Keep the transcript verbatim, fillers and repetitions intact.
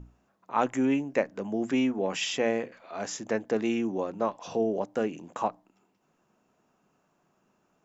arguing that the movie was shared accidentally will not hold water in court